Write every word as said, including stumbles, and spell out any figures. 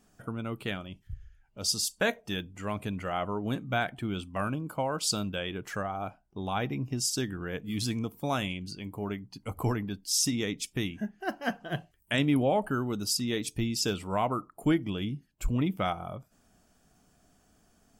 Sacramento County, a suspected drunken driver went back to his burning car Sunday to try lighting his cigarette using the flames, according to, according to C H P. Amy Walker with the C H P says Robert Quigley, twenty-five,